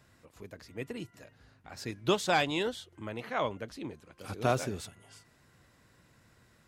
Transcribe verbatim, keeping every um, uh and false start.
fue taximetrista. Hace dos años manejaba un taxímetro. Hasta hace, hasta dos, hace años. dos años.